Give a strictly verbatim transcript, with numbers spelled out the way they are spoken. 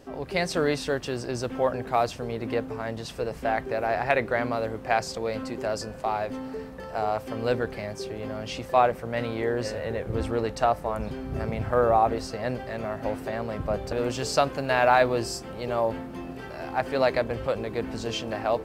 Well, cancer research is, is an important cause for me to get behind, just for the fact that I, I had a grandmother who passed away in two thousand five uh, from liver cancer, you know, and she fought it for many years, and it was really tough on, I mean, her obviously, and, and our whole family, but it was just something that I was, you know, I feel like I've been put in a good position to help.